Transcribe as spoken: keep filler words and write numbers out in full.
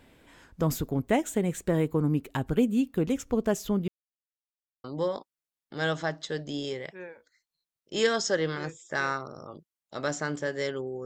Dans ce contexte, un expert économique a prédit que l'exportazione di Boh, me lo faccio dire. Sì. Io sono Sì, sì. rimasta abbastanza delusa.